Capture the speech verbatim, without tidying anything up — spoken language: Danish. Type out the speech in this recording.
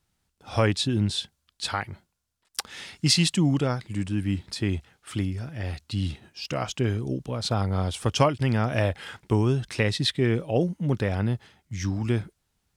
Højtidens tegn. I sidste uge der lyttede vi til flere af de største operasangeres fortolkninger af både klassiske og moderne julesange.